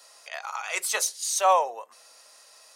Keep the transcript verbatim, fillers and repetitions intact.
It's just so